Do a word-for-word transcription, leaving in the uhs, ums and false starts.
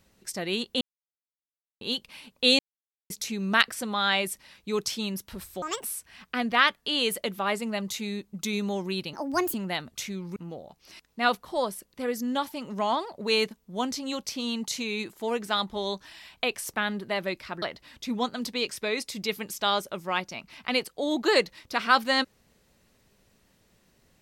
study is to maximize your team's performance, and that is advising them to do more reading, or wanting them to read more. Now, of course, there is nothing wrong with wanting your team to, for example, expand their vocabulary, to want them to be exposed to different styles of writing. And it's all good to have them